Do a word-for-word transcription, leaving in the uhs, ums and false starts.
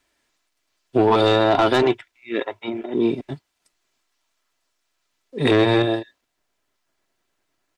وأغاني كتير قديمة ليها. آه،